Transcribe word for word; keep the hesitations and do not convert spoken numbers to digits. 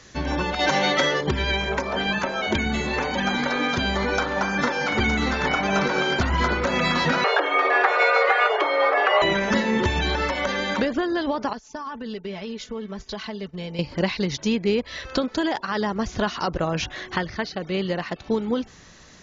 بظل الوضع الصعب اللي بيعيشه المسرح اللبناني، رحلة جديدة بتنطلق على مسرح أبراج، هالخشبة اللي رح تكون ملتزمة